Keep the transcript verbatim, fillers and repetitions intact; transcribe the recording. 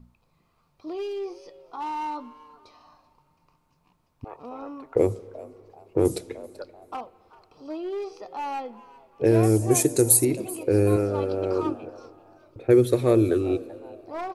اه فهمتك. آه، مش التمثيل. آه، بحب بصراحة ال- ال-